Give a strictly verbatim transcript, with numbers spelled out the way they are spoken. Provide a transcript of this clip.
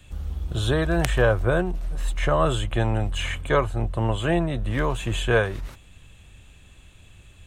Zayla n Caɛban tečča azgen n tcekkart n temẓin i d-yuɣ si Saɛid.